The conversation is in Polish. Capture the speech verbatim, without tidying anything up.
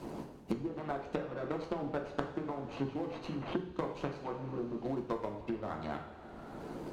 Idziemy nad tę radosną perspektywą przyszłości, wszystko przesłoniły mgły powątpiewania.